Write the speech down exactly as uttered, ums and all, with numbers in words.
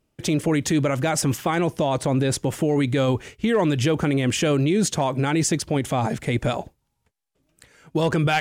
fifteen forty-two, but I've got some final thoughts on this before we go here on the Joe Cunningham Show, News Talk ninety-six point five K P E L. Welcome back.